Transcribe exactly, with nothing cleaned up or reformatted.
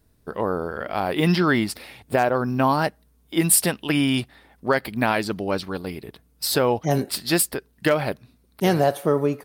or uh, injuries that are not instantly recognizable as related. So and, just go ahead. And that's where we